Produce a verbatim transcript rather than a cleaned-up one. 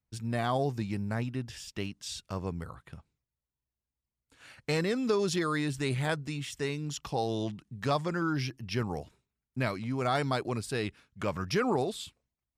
is now the United States of America. And in those areas, they had these things called governors general. Now, you and I might want to say governor generals,